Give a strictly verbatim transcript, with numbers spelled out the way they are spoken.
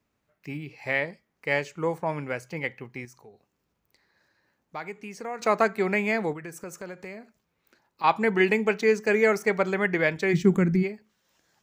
है cash flow from investing activities को। बाकी तीसरा और चौथा क्यों नहीं है वो भी डिस्कस कर लेते हैं। आपने बिल्डिंग परचेज करी है और उसके बदले में डिवेंचर इशू कर दिए,